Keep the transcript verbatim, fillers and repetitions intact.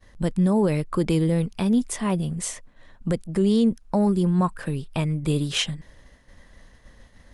but nowhere could they learn any tidings, but glean only mockery and derision.